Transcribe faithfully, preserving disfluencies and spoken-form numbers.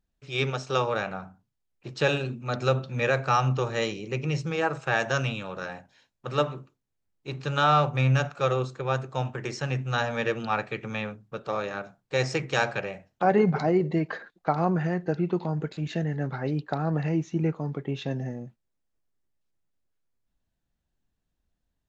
ये मसला हो रहा है ना कि चल, मतलब मेरा काम तो है ही, लेकिन इसमें यार फायदा नहीं हो रहा है। मतलब इतना मेहनत करो, उसके बाद कंपटीशन इतना है मेरे मार्केट में, बताओ यार कैसे क्या करें। अरे भाई देख, काम है तभी तो कंपटीशन है ना भाई, काम है इसीलिए कंपटीशन है।